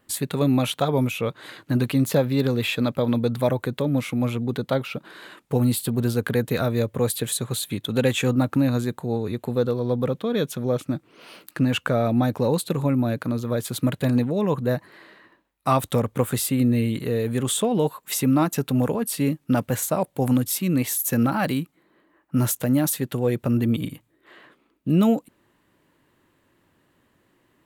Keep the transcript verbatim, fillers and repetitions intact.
світовим масштабом, що не до кінця вірили, що, напевно, би два роки тому, що може бути так, що повністю буде закритий авіапростір всього світу. До речі, одна книга, з яку, яку видала лабораторія, це, власне, книжка Майкла Остергольма, яка називається «Смертельний ворог», де автор, професійний вірусолог, в сімнадцятому році написав повноцінний сценарій настання світової пандемії. Ну,